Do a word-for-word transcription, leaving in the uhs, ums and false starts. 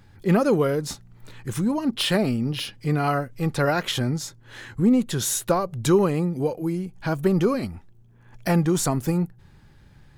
In other words, if we want change in our interactions, we need to stop doing what we have been doing and do something